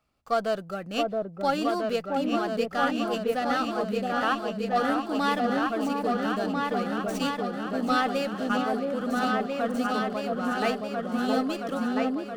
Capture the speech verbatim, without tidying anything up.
कदर गर्ने पहिलो व्यक्ति मध्येका एकजना अभिनेता अरुण कुमार मुखर्जीको निधनपछि कुमारले भागलपुरमा मुखर्जीको परिवारलाई नियमित रूपमा